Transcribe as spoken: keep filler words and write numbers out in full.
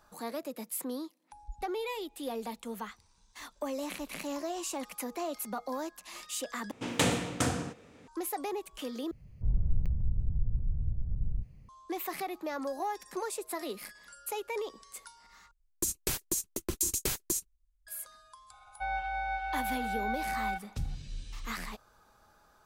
זוכרת את עצמי? תמיד הייתי ילדה טובה. הולכת חרש על קצות האצבעות שאבא מסבנת כלים. מפחדת מהמורות כמו שצריך. צייתנית. אבל יום אחד, החיים